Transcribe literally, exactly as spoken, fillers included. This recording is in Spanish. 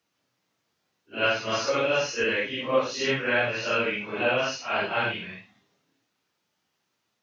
Las mascotas del equipo siempre han estado vinculadas al anime.